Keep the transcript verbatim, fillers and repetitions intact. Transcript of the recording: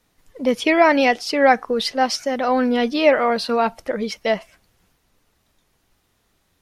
The tyranny at Syracuse lasted only a year or so after his death.